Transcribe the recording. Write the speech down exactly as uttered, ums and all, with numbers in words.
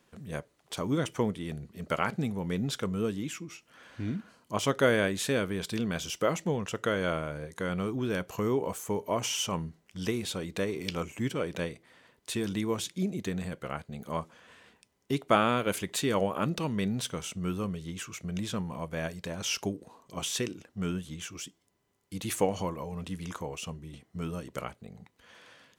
Jeg tager udgangspunkt i en, en beretning, hvor mennesker møder Jesus, mm. og så gør jeg især ved at stille en masse spørgsmål, så gør jeg, gør jeg noget ud af at prøve at få os, som læser i dag eller lytter i dag, til at leve os ind i denne her beretning, og ikke bare reflektere over andre menneskers møder med Jesus, men ligesom at være i deres sko og selv møde Jesus i de forhold og under de vilkår, som vi møder i beretningen.